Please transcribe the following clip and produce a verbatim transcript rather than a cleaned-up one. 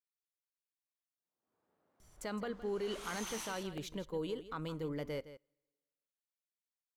சம்பல்பூரில் அனந்தசாயி விஷ்ணு கோயில் அமைந்துள்ளது.